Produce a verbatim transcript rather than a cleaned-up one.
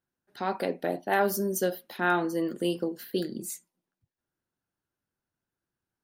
pocket by thousands of pounds in legal fees.